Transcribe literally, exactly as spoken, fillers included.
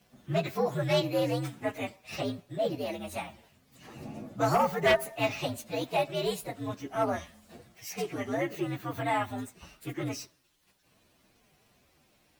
met de volgende mededeling dat er geen mededelingen zijn. Behalve dat er geen spreektijd meer is, dat moet u alle verschrikkelijk leuk vinden voor vanavond. U kunt dus